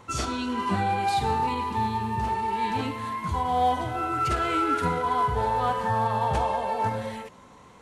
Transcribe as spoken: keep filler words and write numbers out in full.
青叶水平头枕着波涛。